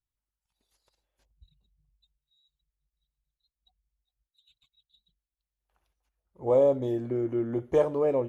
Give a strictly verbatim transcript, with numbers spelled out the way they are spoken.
Ouais, mais le, le- le Père Noël en